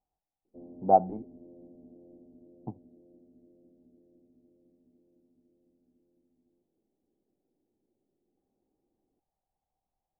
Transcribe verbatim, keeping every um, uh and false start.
Dabi.